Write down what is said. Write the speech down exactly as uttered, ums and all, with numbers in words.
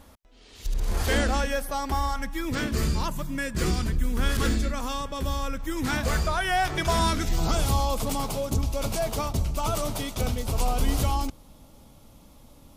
टेढ़ा ये सामान क्यों है, आफत में जान क्यों है, मच रहा बवाल क्यों है, फटा ये दिमाग क्यों है। आसमां को छू कर देखा, तारों की करनी सवारी जान